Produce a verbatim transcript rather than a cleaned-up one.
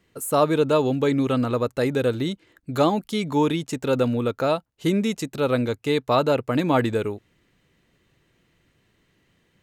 ಸಾವಿರದ ಒಂಬೈನೂರ ನಲವತ್ತೈದರಲ್ಲಿ, ಗಾಂವ್ ಕೀ ಗೋರಿ ಚಿತ್ರದ ಮೂಲಕ ಹಿಂದಿ ಚಿತ್ರರಂಗಕ್ಕೆ ಪಾದಾರ್ಪಣೆ ಮಾಡಿದರು.